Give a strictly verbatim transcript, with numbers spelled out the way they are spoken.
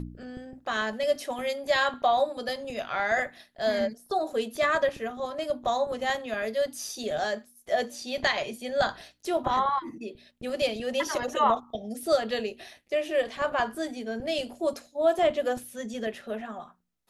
嗯，把那个穷人家保姆的女儿，呃，嗯送回家的时候，那个保姆家女儿就起了，呃，起歹心了，就把自哦，己有点有点他怎小小的么做？红色，这里就是他把自己的内裤脱在这个司机的车上了。